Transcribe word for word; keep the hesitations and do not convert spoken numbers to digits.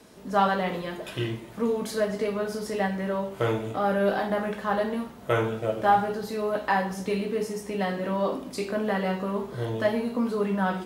ज्यादा लैनी है। फ्रूट्स वैजीटेबल्स तुसी लैंदे रहो और अंडा मीट खा लैंदे हो तां फिर तुसी ओह एग्स डेली बेसिस ते लैंदे रहो, चिकन लै लिया करो ताकि कोई कमजोरी ना आवे।